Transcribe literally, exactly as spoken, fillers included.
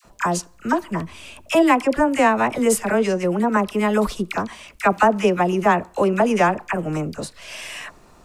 Ars Magna, en la que planteaba el desarrollo de una máquina lógica capaz de validar o invalidar argumentos.